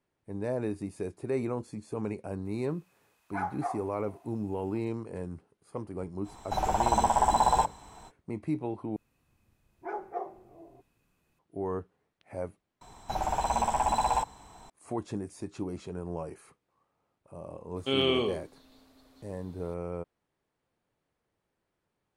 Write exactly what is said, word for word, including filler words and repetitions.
And that is, he says, today you don't see so many aniyim, but you do see a lot of umlalim and something like mus'ashanim. I mean, people who or have fortunate situation in life. Uh, let's leave it at that. And uh,